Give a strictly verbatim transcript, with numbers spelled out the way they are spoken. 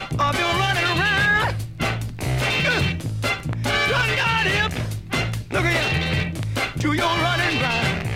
I've been running around. Uh, run, God, help. Look at you. Do your running round.